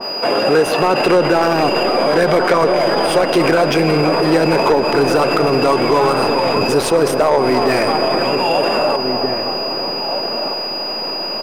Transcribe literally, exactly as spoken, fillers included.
ali je smatrao da treba kao svaki građanin jednako pred zakonom da odgovara za svoje stavove i ideje.